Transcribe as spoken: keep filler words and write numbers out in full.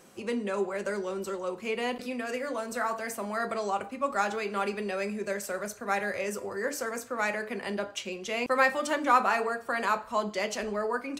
even know where their loans are located. You know that your loans are out there somewhere, but a lot of people graduate not even knowing who their service provider is, or your service provider can end up changing. For my full-time job, I work for an app called Ditch, and we're working